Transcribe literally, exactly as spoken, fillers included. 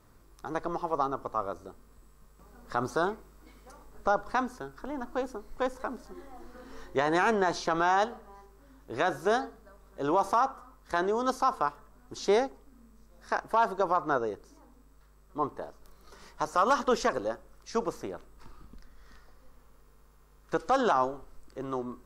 احنا كم محافظة عندنا بقطاع غزة؟ خمسة؟ طيب خمسة، خلينا كويسة، كويس خمسة. يعني عندنا الشمال غزة، الوسط خان يونس، رفح، مش هيك؟ فايف جفرنريت. ممتاز. هسا لاحظوا شغلة، شو بصير؟ تطلعوا انه